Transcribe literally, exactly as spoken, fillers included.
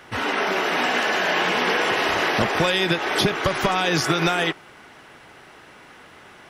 A play that typifies the night.